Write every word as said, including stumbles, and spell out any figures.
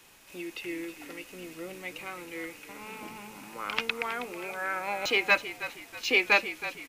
YouTube for making me ruin my calendar. Chase up, chase up, chase up.